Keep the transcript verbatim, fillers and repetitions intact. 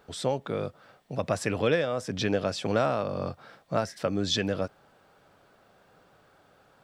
On sent qu'on va passer le relais, hein, cette génération-là, euh, voilà, cette fameuse génération.